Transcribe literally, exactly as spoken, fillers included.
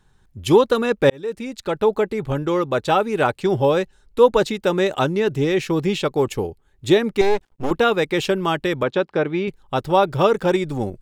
જો તમે પહેલેથી જ કટોકટી ભંડોળ બચાવી રાખ્યું હોય, તો પછી તમે અન્ય ધ્યેય શોધી શકો છો, જેમ કે મોટા વેકેશન માટે બચત કરવી અથવા ઘર ખરીદવું.